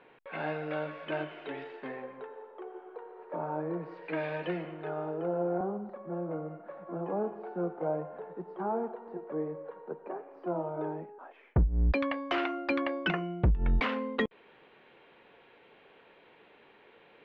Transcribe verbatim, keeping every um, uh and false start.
I love everything. Fire spreading all around my room. My world's so bright, it's hard to breathe, but that's alright. Hush.